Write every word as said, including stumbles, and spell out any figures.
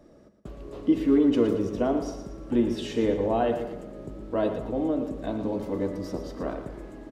If you enjoyed these drums, please share, like, write a comment and don't forget to subscribe.